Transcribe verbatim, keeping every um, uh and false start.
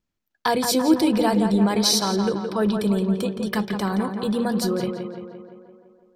Ha ricevuto i gradi di maresciallo, poi di tenente, di capitano e di maggiore.